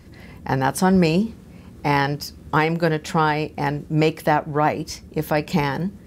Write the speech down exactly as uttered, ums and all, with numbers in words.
And that's on me. And I'm going to try and make that right if I can.